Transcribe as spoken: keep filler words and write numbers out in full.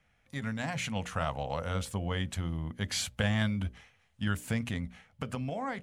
international travel as the way to expand your thinking. But the more I